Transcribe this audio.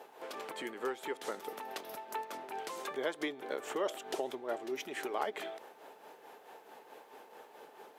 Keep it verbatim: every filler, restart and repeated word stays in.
at the University of Twente. There has been a first quantum revolution, if you like.